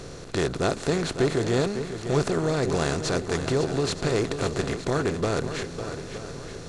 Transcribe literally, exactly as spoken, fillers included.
Did that thing speak again? With a wry glance at the guiltless pate of the departed Budge.